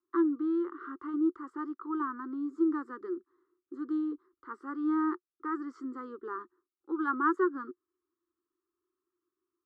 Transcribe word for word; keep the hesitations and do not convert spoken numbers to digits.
आं बे हाथाइनि थासारिखौ लानानै जिंगा जादों। जुदि थासारिया गाज्रिसिन जायोब्ला अब्ला मा जागोन?